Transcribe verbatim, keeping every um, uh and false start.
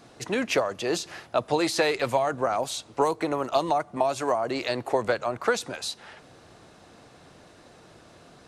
New charges. Now, police say Evard Rouse broke into an unlocked Maserati and Corvette on Christmas.